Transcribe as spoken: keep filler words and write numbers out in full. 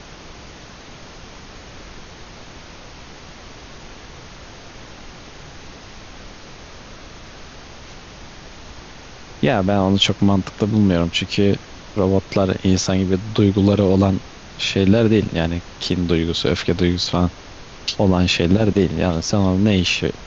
Ya ben onu çok mantıklı bulmuyorum çünkü robotlar insan gibi duyguları olan şeyler değil. Yani kin duygusu, öfke duygusu falan olan şeyler değil. Yani sen ona ne işi